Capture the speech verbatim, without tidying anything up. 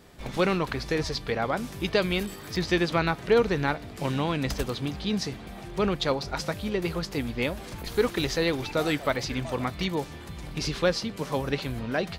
fueron lo que ustedes esperaban, y también si ustedes van a preordenar o no en este dos mil quince. Bueno chavos, hasta aquí les dejo este video, espero que les haya gustado y parecido informativo, y si fue así por favor déjenme un like,